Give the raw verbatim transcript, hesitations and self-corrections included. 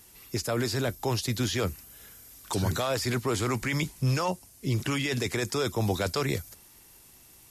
establece la Constitución. Como sí. acaba de decir el profesor Uprimi, no incluye el decreto de convocatoria.